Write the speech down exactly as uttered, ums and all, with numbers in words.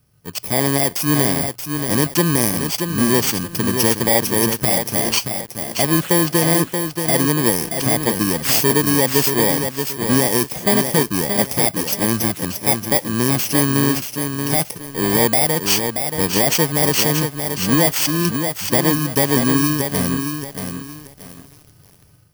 It's calling out to you now, and it demands you listen to the Jacob Odds Rage podcast. Every Thursday night, Eddie and Ray tackle the absurdity of this world via a cornucopia of topics ranging from hot-button mainstream news, tech, robotics, progressive medicine, U F C, W W E, and